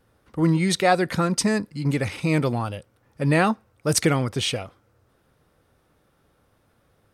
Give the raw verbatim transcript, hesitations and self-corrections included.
But when you use gathered content, you can get a handle on it. And now, let's get on with the show.